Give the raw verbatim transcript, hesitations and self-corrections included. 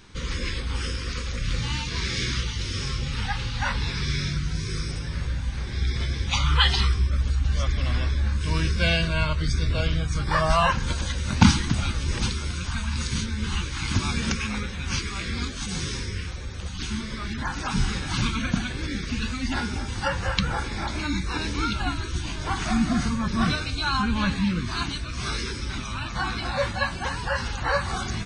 Tujte, ne, abyste tady něco dělal.